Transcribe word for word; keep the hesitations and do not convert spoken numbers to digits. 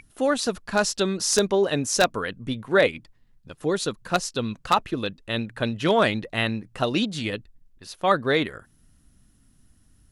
Force of custom simple and separate be great. The force of custom copulate and conjoined and collegiate is far greater.